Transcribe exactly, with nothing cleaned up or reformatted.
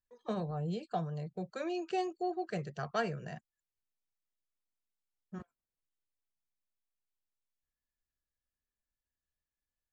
方がいいかもね。国民健康保険って高いよね。うん。